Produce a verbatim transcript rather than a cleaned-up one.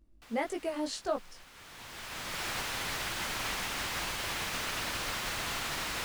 Netteke has stopped.